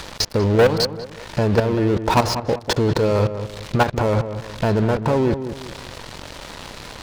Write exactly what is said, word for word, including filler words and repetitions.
the words, and then we will pass to the mapper, and the mapper will